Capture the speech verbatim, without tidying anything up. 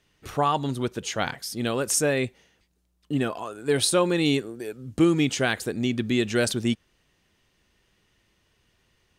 problems with the tracks. You know, let's say, you know, there's so many boomy tracks that need to be addressed with E Q.